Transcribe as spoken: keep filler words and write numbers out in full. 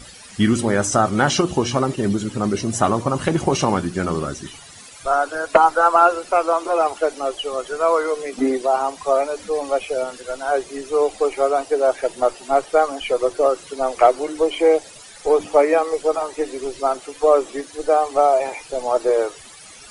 دیروز میسر نشد. خوشحالم که امروز میتونم بهشون سلام کنم. خیلی خوش آمدید جناب وزیر. بله، بنده هم عرض سلام دارم خدمت شما جناب آقای امیدی و همکارانتون و شنوندگان عزیز و خوشحالم که در خدمتتون هستم. انشالله کارتونم قبول باشه. عذرخواهی هم میکنم که دیروز من تو بازدید بودم و احتمال